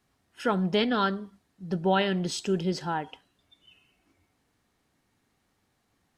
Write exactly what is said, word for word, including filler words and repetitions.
From then on, the boy understood his heart.